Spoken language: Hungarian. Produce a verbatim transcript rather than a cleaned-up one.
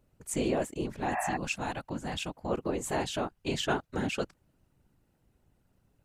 célja az inflációs várakozások horgonyzása és a másod